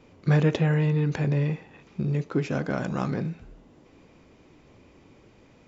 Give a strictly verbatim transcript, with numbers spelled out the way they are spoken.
Mediterranean penne, nikujaga, and ramen.